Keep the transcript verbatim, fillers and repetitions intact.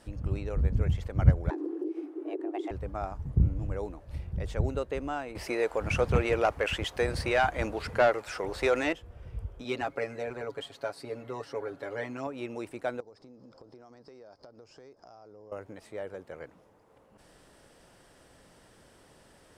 incluidos dentro del sistema regular. Yo creo que es el tema número uno. El segundo tema incide con nosotros y es la persistencia en buscar soluciones y en aprender de lo que se está haciendo sobre el terreno y ir modificando continuamente y adaptándose a las necesidades del terreno.